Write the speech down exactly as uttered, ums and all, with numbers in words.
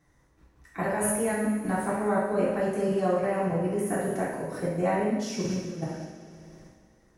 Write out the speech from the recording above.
Argazkian, Nafarroako epaitegi aurrean mobilizatutako jendearen sumindu da.